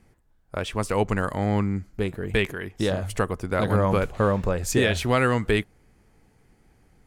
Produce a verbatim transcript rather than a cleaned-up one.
Uh, she wants to open her own bakery. Bakery. Yeah. So struggled through that like one. Her own, but her own place. Yeah. yeah. She wanted her own bakery.